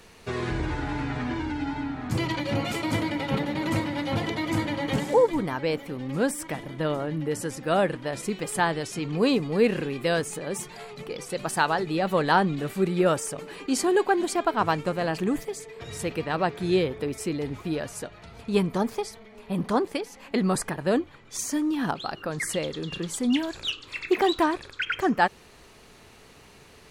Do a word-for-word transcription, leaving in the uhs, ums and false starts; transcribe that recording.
Hubo una vez un moscardón de esos gordos y pesados y muy, muy ruidosos que se pasaba el día volando furioso y solo cuando se apagaban todas las luces se quedaba quieto y silencioso. Y entonces, entonces, el moscardón soñaba con ser un ruiseñor y cantar, cantar.